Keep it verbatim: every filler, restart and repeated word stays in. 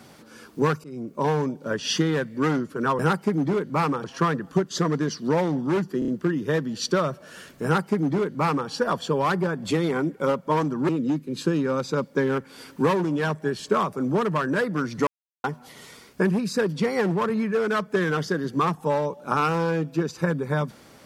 working on a shed roof, and I, and I couldn't do it by myself. I was trying to put some of this roll roofing, pretty heavy stuff, and I couldn't do it by myself. So I got Jan up on the roof. You can see us up there rolling out this stuff. And one of our neighbors drove by, and he said, "Jan, what are you doing up there?" And I said, "It's my fault. I just had to have..."